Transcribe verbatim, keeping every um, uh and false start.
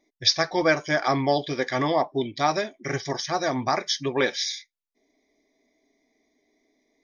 Està coberta amb volta de canó apuntada reforçada amb arcs doblers.